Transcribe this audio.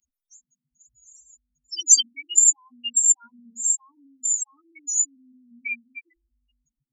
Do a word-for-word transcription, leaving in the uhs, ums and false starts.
И теперь самые-самые-самые-самые сильные энергии